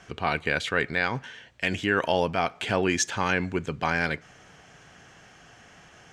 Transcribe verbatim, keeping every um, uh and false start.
the podcast right now and hear all about Kelly's time with the Bionic